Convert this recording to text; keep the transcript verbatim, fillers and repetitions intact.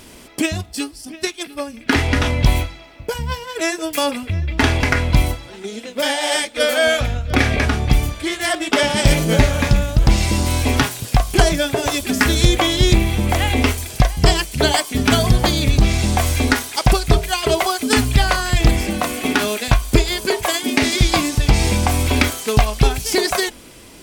Pimp juice, I'm thinking for you. Bad as a mother. I need a bad girl. Get at me, bad girl. Play her if you see me. Act like you know me. I put the dollar with the guys. You know that pimpin' ain't easy. So I'm not chasing.